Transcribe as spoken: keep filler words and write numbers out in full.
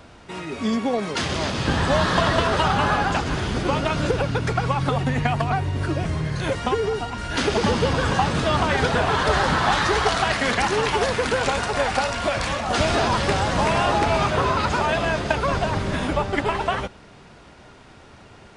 이범우. 박광이야. 박광이야. 박광이야.